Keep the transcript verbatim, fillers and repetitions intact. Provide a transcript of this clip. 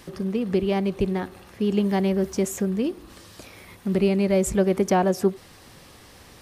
అవుతుంది. బిర్యానీ తిన్న ఫీలింగ్ అనేది వచ్చేస్తుంది. బిర్యానీ రైస్లోకి అయితే చాలా సూప్